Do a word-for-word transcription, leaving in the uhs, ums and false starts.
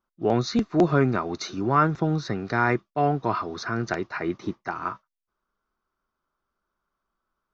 黃師傅去牛池灣豐盛街幫個後生仔睇跌打